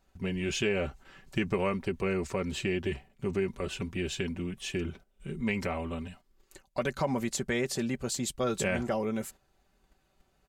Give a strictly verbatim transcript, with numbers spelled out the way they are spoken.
Men jo ser det berømte brev fra den sjette november, som bliver sendt ud til minkavlerne. Og det kommer vi tilbage til, lige præcis brevet til ja. minkavlerne.